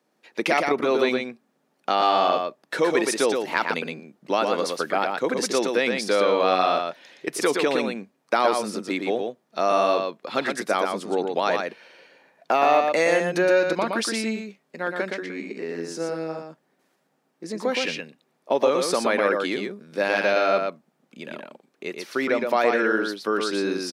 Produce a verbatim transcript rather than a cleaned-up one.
The Capitol building, uh, COVID, COVID is still, still happening. happening. A lot, a lot of us forgot. COVID, COVID is still a thing, so uh, it's, it's still, still killing thousands of people, uh, hundreds of thousands worldwide. Uh, and uh, democracy in our country is uh, is in question. Although, Although some might argue that uh, you know it's freedom fighters versus